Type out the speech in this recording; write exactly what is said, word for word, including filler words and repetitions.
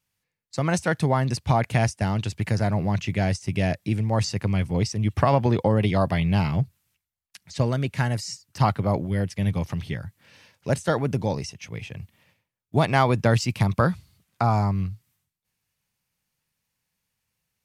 So I'm going to start to wind this podcast down just because I don't want you guys to get even more sick of my voice, and you probably already are by now. So let me kind of talk about where it's going to go from here. Let's start with the goalie situation. What now with Darcy Kuemper? Um,